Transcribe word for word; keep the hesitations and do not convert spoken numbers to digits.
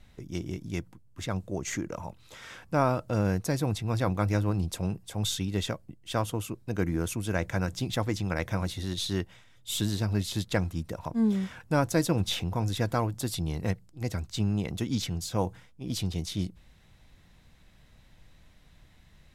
也也也不像过去了哈。那呃，在这种情况下，我们刚提到说，你从从十一的销销售数那个旅游数字来看呢，金消费金额来看的话，其实是实质上是是降低的哈。嗯。那在这种情况之下，大陆这几年，哎，应该讲今年就疫情之后，因为疫情前期。